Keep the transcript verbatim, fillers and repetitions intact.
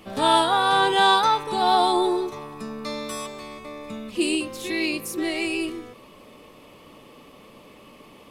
heart of gold, he treats me.